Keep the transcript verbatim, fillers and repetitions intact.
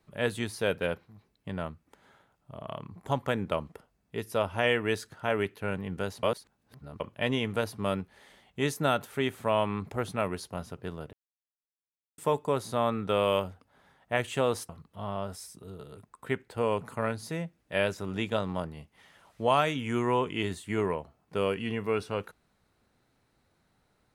as you said, that you know, um, pump and dump. It's a high risk, high return investment. Any investment is not free from personal responsibility. Focus on the actual uh, cryptocurrency as legal money. Why euro is euro, the universal